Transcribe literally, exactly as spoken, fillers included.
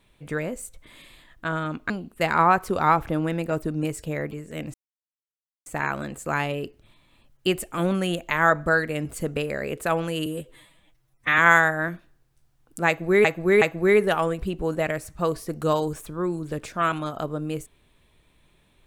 addressed. Um, I think that all too often women go through miscarriages in silence. Like, it's only our burden to bear. It's only our, like we're like we're like we're the only people that are supposed to go through the trauma of a miscarriage.